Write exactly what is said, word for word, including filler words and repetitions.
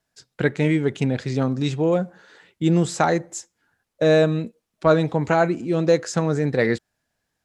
para quem vive aqui na região de Lisboa, e no site um, podem comprar, e onde é que são as entregas?